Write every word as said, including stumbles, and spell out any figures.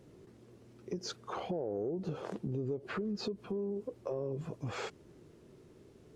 It's called the principle of